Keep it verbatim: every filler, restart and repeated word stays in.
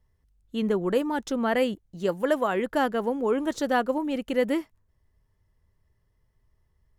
இந்த உடை மாற்றும் அறை எவ்வளவு அழுக்காகவும் ஒழுங்கற்றதாகவும் இருக்கிறது